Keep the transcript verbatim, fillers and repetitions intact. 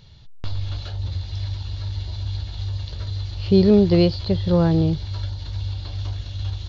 фильм двести желаний